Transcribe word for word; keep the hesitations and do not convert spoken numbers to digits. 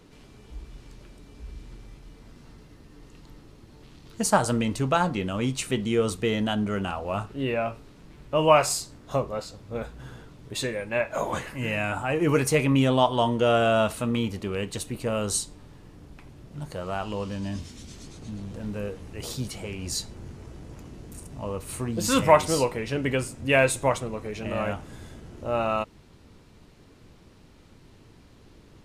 This hasn't been too bad, you know. Each video's been under an hour. Yeah. Unless, unless uh, we say that now. Yeah, I, it would have taken me a lot longer for me to do it, just because. Look at that loading in, and the the heat haze, or the freeze. This is haze. Approximate location because yeah, it's approximate location. Yeah. Right. Uh,